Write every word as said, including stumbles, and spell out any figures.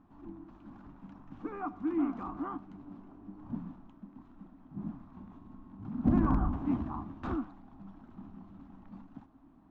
Der Flieger! Der Flieger!